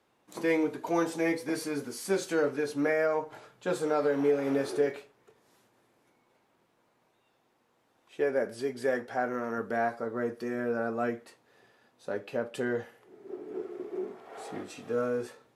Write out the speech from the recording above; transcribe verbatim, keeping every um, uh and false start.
Staying with the corn snakes, this is the sister of this male, just another amelionistic. She had that zigzag pattern on her back, like right there, that I liked, so I kept her. See what she does.